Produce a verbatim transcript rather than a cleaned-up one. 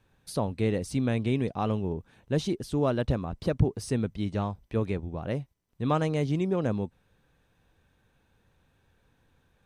ဆောင်ခဲ့တဲ့စီမံကိန်းတွေအားလုံးကိုလက်ရှိအစိုးရလက်ထက်မှာဖျက်ဖို့အဆင်မပြေကြောင်းပြောခဲ့ပူပါတယ်မြန်မာနိုင်ငံယင်းနှိမ့်မြုပ်နှံမှု